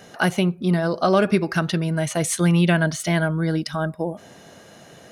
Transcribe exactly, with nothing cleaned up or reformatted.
I think, you know, a lot of people come to me and they say, Selena, you don't understand, I'm really time poor.